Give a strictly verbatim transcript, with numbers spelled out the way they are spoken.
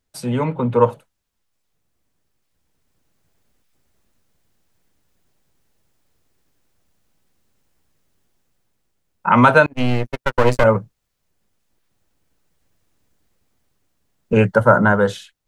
نفس اليوم كنت رحت. عامة دي فكرة كويسة أوي. اتفقنا يا باشا.